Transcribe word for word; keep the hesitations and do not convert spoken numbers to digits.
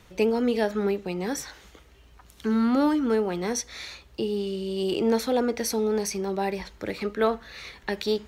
Tengo amigas muy buenas, muy muy buenas, y no solamente son una sino varias. Por ejemplo, aquí